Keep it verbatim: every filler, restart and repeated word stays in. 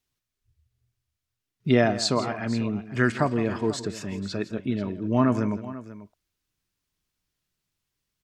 Yeah, so I, I mean, there's probably a host of things. I, you know, one of them.